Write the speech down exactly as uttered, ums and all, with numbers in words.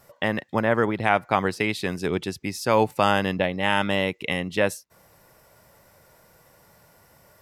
And whenever we'd have conversations, it would just be so fun and dynamic and just